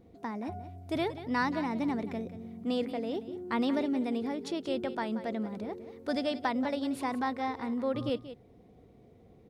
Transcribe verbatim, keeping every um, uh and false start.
பாலர் திரு நாகநாதன் அவர்கள். நேர்களே, அனைவரும் இந்த நிகழ்ச்சியை கேட்டு பயன்பெறுமாறு புதுகை பண்பலையின் சார்பாக அன்போடு கேட்டு